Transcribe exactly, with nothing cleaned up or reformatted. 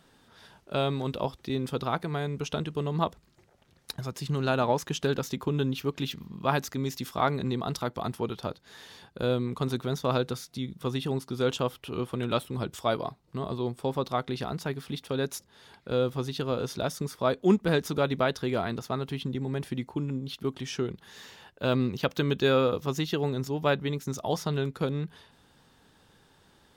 ähm, und auch den Vertrag in meinen Bestand übernommen habe. Es hat sich nun leider herausgestellt, dass die Kunde nicht wirklich wahrheitsgemäß die Fragen in dem Antrag beantwortet hat. Ähm, Konsequenz war halt, dass die Versicherungsgesellschaft äh, von den Leistungen halt frei war. Ne? Also vorvertragliche Anzeigepflicht verletzt, äh, Versicherer ist leistungsfrei und behält sogar die Beiträge ein. Das war natürlich in dem Moment für die Kunden nicht wirklich schön. Ähm, ich habe dann mit der Versicherung insoweit wenigstens aushandeln können,